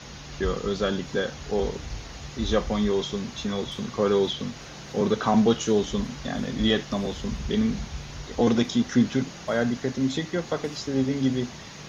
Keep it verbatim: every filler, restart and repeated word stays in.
diyor. Özellikle o Japonya olsun, Çin olsun, Kore olsun, orada Kamboçya olsun, yani Vietnam olsun. Benim oradaki kültür bayağı dikkatimi çekiyor. Fakat işte dediğim gibi